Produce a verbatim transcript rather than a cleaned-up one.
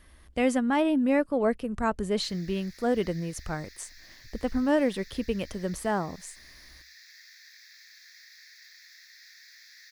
There's a mighty miracle-working proposition being floated in these parts, but the promoters are keeping it to themselves.